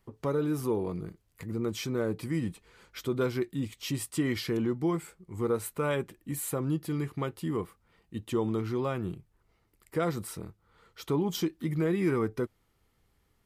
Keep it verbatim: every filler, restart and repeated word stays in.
парализованы, когда начинают видеть, что даже их чистейшая любовь вырастает из сомнительных мотивов и темных желаний. Кажется, что лучше игнорировать так